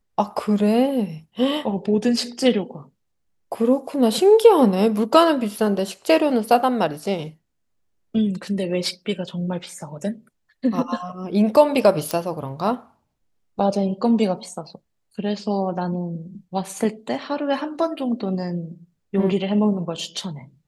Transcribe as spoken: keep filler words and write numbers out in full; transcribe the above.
아, 그래? 어, 모든 식재료가. 그렇구나. 신기하네. 물가는 비싼데 식재료는 싸단 말이지. 음, 근데 외식비가 정말 비싸거든? 아, 인건비가 비싸서 그런가? 맞아, 인건비가 비싸서. 그래서 나는 왔을 때 하루에 한 번 정도는 응. 요리를 해 먹는 걸 추천해.